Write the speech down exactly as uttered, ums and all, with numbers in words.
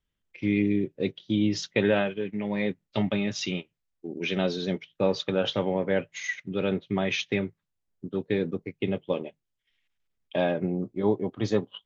que aqui se calhar não é tão bem assim. Os ginásios em Portugal se calhar estavam abertos durante mais tempo do que, do que aqui na Polónia. Um, eu, eu, por exemplo,